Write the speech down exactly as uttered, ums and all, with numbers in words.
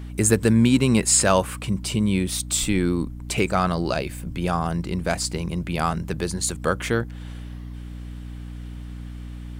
is that the meeting itself continues to take on a life beyond investing and beyond the business of Berkshire.